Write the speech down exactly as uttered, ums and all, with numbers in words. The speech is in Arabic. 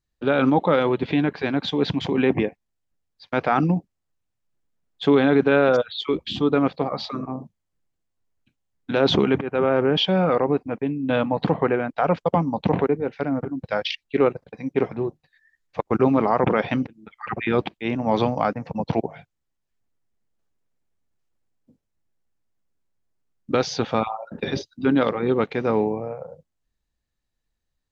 لا، الموقع ودي في هناك هناك سوق اسمه سوق ليبيا. سمعت عنه؟ سوق هناك ده، السوق, السوق ده مفتوح اصلا آه. لا، سوق ليبيا ده بقى يا باشا رابط ما بين مطروح وليبيا. انت عارف طبعا مطروح وليبيا الفرق ما بينهم بتاع عشرين كيلو ولا ثلاثين كيلو حدود. فكلهم العرب رايحين بالعربيات وجايين، ومعظمهم قاعدين في مطروح. بس فتحس الدنيا قريبة كده و...